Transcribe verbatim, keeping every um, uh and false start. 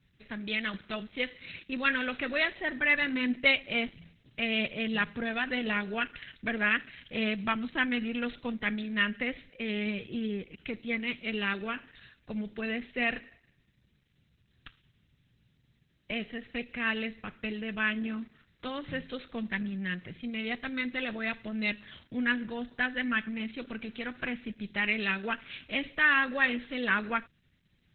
también autopsias. Y bueno, lo que voy a hacer brevemente es eh, en la prueba del agua, ¿verdad? Eh, vamos a medir los contaminantes eh, y que tiene el agua, como puede ser heces fecales, papel de baño, todos estos contaminantes. Inmediatamente le voy a poner unas gotas de magnesio porque quiero precipitar el agua. Esta agua es el agua